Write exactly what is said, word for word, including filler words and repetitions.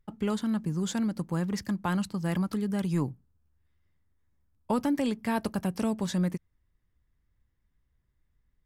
απλώς αναπηδούσαν με το που έβρισκαν πάνω στο δέρμα του λιονταριού. Όταν τελικά το κατατρόπωσε με τη